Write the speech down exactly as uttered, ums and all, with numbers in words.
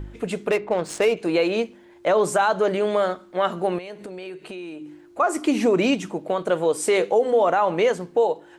tipo de preconceito, e aí é usado ali uma, um argumento meio que quase que jurídico contra você, ou moral mesmo. Pô,